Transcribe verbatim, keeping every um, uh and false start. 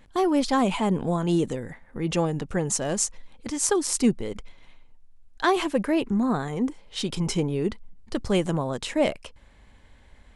"I wish I hadn't one either," rejoined the princess. "It is so stupid. I have a great mind," she continued, "to play them all a trick."